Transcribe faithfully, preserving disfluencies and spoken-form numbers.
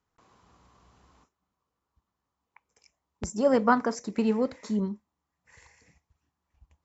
сделай банковский перевод ким